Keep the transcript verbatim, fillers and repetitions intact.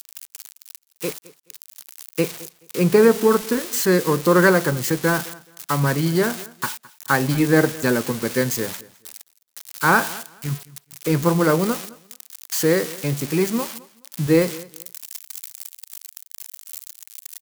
¿En qué deporte se otorga la camiseta amarilla al líder de la competencia? A, en, en Fórmula uno, C, en ciclismo, D,